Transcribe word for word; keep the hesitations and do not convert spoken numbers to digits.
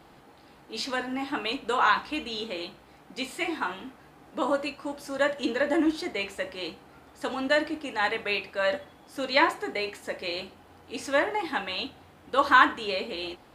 ईश्वर ने हमें दो आंखें दी है जिससे हम बहुत ही खूबसूरत इंद्रधनुष देख सके, समुंदर के किनारे बैठकर सूर्यास्त देख सके। ईश्वर ने हमें दो हाथ दिए हैं